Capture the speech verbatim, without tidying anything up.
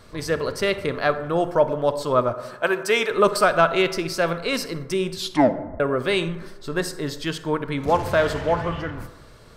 He's able to take him out, no problem whatsoever. And indeed, it looks like that A T seven is indeed still a ravine. So this is just going to be one thousand one hundred